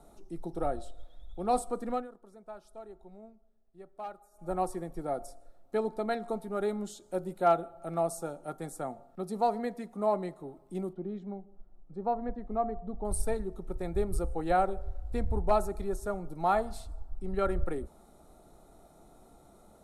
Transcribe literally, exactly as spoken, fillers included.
e culturais. O nosso património representa a história comum e a parte da nossa identidade, pelo que também lhe continuaremos a dedicar a nossa atenção. No desenvolvimento económico e no turismo, o desenvolvimento económico do Concelho que pretendemos apoiar tem por base a criação de mais e melhor emprego.